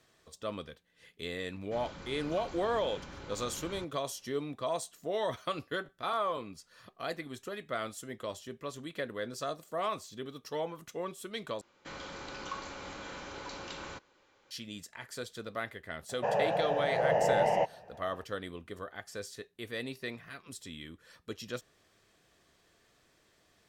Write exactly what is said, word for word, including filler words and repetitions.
What's done with it? In what in what world does a swimming costume cost four hundred pounds? I think it was twenty pounds swimming costume plus a weekend away in the south of France to deal with the trauma of a torn swimming costume. She needs access to the bank account, so take away access. The power of attorney will give her access to if anything happens to you, but you just...